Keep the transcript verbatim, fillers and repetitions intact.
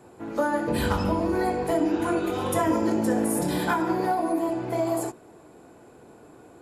But I won't let them break it down to dust. I know